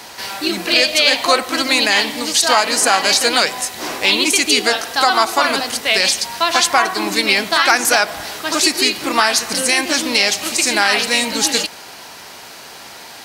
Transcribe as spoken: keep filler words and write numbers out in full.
E o preto é a cor predominante no vestuário usado esta noite. A iniciativa, que toma a forma de protesto, faz parte do movimento Time's Up, constituído por mais de trezentas mulheres profissionais da indústria.